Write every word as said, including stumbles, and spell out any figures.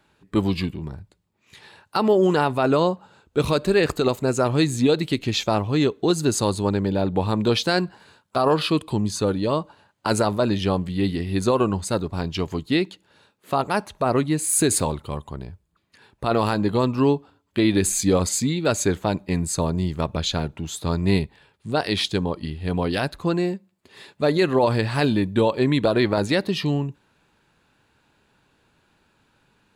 به وجود اومد. اما اون اولا به خاطر اختلاف نظرهای زیادی که کشورهای عضو سازمان ملل با هم داشتن قرار شد کمیساریا از اول ژانویه هزار و نهصد و پنجاه و یک فقط برای سه سال کار کنه. پناهندگان رو غیر سیاسی و صرفاً انسانی و بشردوستانه و اجتماعی حمایت کنه و یه راه حل دائمی برای وضعیتشون